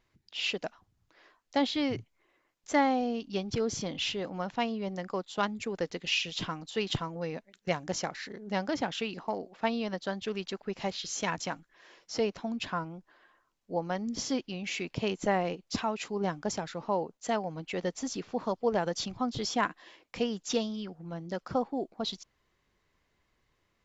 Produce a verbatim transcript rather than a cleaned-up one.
是的。但是在研究显示，我们翻译员能够专注的这个时长最长为两个小时，两个小时以后，翻译员的专注力就会开始下降。所以通常我们是允许可以在超出两个小时后，在我们觉得自己负荷不了的情况之下，可以建议我们的客户或是